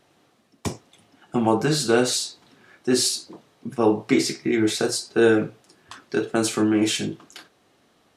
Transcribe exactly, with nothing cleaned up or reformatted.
And what this does, this well basically resets the, the transformation.